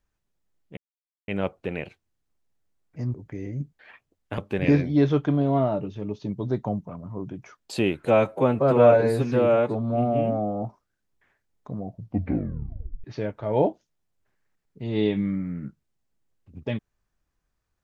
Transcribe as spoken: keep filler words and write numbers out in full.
en obtener. En- ok. ¿Y, es- Obtener, y eso qué me va a dar? O sea, los tiempos de compra, mejor dicho. sí, cada cuánto Para eso le va a decir dar. Ujú. cómo, cómo se acabó. em,